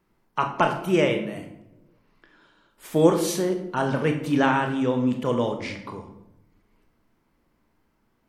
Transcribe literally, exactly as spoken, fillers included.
appartiene forse al rettilario mitologico.